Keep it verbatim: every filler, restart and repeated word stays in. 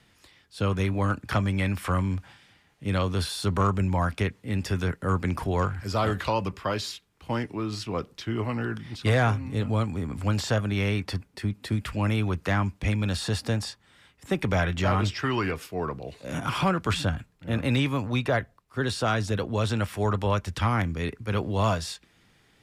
So they weren't coming in from, you know, the suburban market into the urban core. As I recall, the price point was, what, two hundred something? Yeah, it went one seventy-eight to two twenty with down payment assistance. Think about it, John. That was truly affordable. one hundred percent. Yeah. And, and even we got criticized that it wasn't affordable at the time, but, but it was.